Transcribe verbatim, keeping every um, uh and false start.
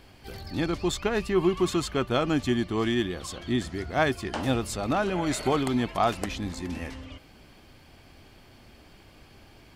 Не допускайте выпаса скота на территории леса. Избегайте нерационального использования пастбищных земель.